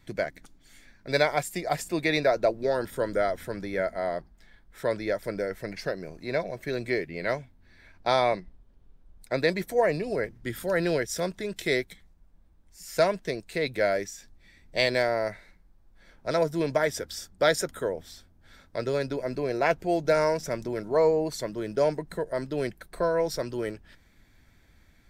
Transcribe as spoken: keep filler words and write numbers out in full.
to back, and then I, I still I still getting that that warmth from the from the uh, uh from the uh, from the from the treadmill. You know, I'm feeling good. You know, um, and then before I knew it, before I knew it, something kicked, something kicked, guys, and uh, and I was doing biceps, bicep curls. I'm doing do I'm doing lat pull downs. I'm doing rows. I'm doing dumbbell. I'm doing curls. I'm doing